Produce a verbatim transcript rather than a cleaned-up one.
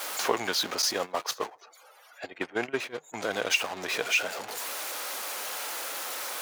Folgendes über Sian Maxbrot: Eine gewöhnliche und eine erstaunliche Erscheinung.